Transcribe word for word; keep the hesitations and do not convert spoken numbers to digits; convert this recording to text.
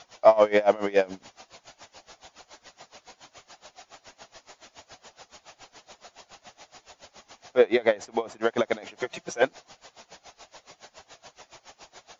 Oh yeah, I remember. Yeah. But yeah, okay. So what? So do you reckon like an extra fifty percent?